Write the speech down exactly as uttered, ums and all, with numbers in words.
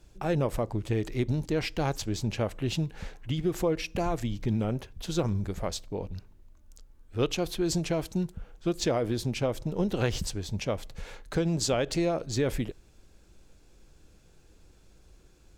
einer Fakultät, eben der staatswissenschaftlichen, liebevoll STAVI genannt, zusammengefasst worden. Wirtschaftswissenschaften, Sozialwissenschaften und Rechtswissenschaft können seither sehr viel